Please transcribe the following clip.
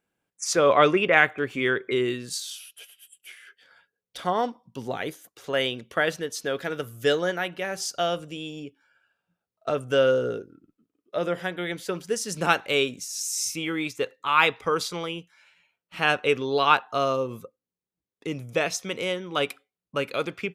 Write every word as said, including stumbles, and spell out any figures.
So our lead actor here is Tom Blythe playing President Snow, kind of the villain, I guess, of the of the other Hunger Games films. This is not a series that I personally have a lot of investment in, like like other people.